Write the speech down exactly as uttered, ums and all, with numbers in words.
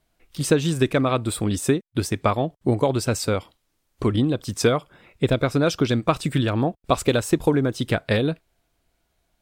Qu'il s'agisse des camarades de son lycée, de ses parents ou encore de sa sœur. Pauline, la petite sœur, est un personnage que j'aime particulièrement parce qu'elle a ses problématiques à elle,